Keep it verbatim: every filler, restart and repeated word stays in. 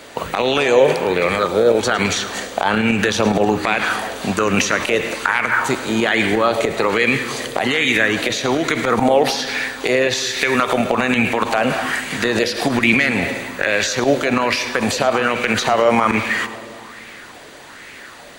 El Leo, el Leonardo dels Ams, han desenvolupat aquest art i aigua que trobem a Lleida i que segur que per molts té una component important de descobriment. Segur que no es pensaven o pensàvem en